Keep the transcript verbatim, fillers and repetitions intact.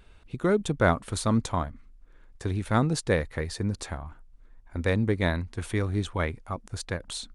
He groped about for some time, till he found the staircase in the tower, and then began to feel his way up the steps.